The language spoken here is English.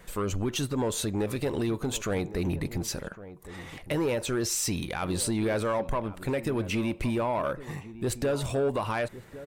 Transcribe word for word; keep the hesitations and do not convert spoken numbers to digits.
First, which is the most significant legal constraint they need to consider? And the answer is C. Obviously, you guys are all probably connected with G D P R. This does hold the highest